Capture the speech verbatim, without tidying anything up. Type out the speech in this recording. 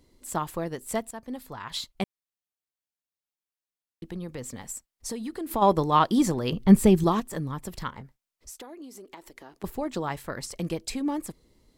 software that sets up in a flash and in your business, so you can follow the law easily and save lots and lots of time. Start using Ethoca before July first and get two months of